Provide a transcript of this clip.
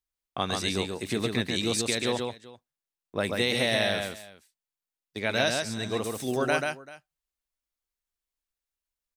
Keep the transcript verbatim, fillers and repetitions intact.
on this, on this Eagle. Eagle. If you're looking, looking at the Eagle schedule, schedule like, like they have, they got, they got us, and then they go to Florida. Florida.